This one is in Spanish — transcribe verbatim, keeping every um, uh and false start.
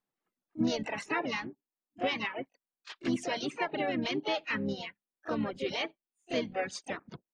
Mientras hablan, Renard visualiza brevemente a Mia como Juliette Silverstone.